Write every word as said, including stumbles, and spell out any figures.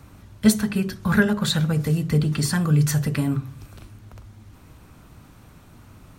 Ez dakit horrelako zerbait egiterik izango litzatekeen.